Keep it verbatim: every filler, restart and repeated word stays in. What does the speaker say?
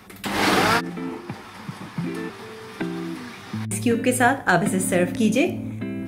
इस क्यूब के साथ आप इसे सर्व कीजिए।